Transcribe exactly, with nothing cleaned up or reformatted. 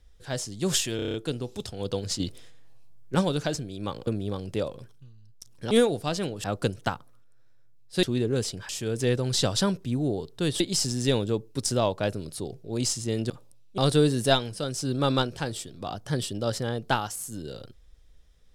开始又学了更多不同的东西，然后我就开始迷茫，就迷茫掉了。因为我发现我还要更大，所以厨艺的热情学了这些东西，好像比我对，所以一时之间我就不知道我该怎么做，我一时之间就，然后就一直这样，算是慢慢探寻吧，探寻到现在大四了。